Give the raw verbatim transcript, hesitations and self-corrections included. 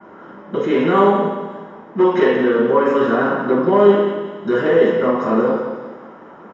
Okay, now look at the boy first ah. The boy, the hair is brown colour.